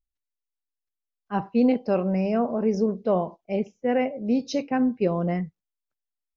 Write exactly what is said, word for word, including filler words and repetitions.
A fine torneo risultò essere vicecampione.